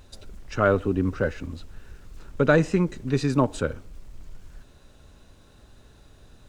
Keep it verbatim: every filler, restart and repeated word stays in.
childhood impressions. But I think this is not so.